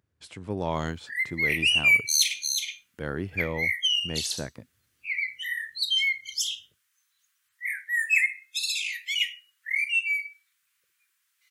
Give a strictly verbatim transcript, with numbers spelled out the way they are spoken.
Mister Villars to Lady Howard. Berry Hill, May second.